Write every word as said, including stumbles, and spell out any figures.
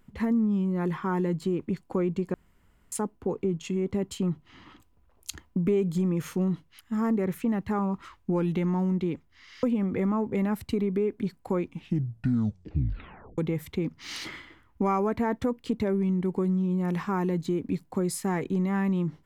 tan nyinal hala je bikkoi diga sappo e jetati be gimi fu ha nder finata wolde maunde. Himbe maube naftiri be bikkoi hiddeku defte wawata tokkita windugo nyinal hala je bikkoi sa'inani.